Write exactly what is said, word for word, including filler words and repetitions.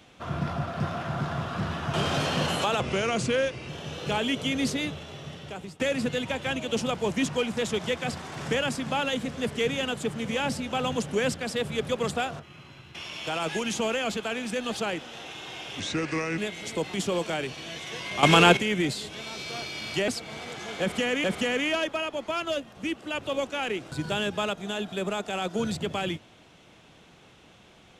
Μπάλα πέρασε. Καλή κίνηση. Καθυστέρησε τελικά, κάνει και το σούτ από δύσκολη θέση ο Γκέκας. Πέρασε η μπάλα, είχε την ευκαιρία να τους ευνηδιάσει. Η μπάλα όμως του έσκασε, έφυγε πιο μπροστά. Καραγκούνης ωραίο, ο Σεταρίδης δεν είναι offside. Είναι στο πίσω δοκάρι. Αμανατίδης. Yes. Ευκαιρία, ευκαιρία, η μπάλα από πάνω, δίπλα από το δοκάρι. Ζητάνε μπάλα από την άλλη πλευρά, Καραγκούνης και πάλι.